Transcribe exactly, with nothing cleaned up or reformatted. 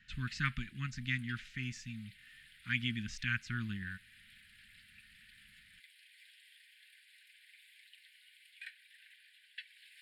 it works out. But once again, you're facing, I gave you the stats earlier.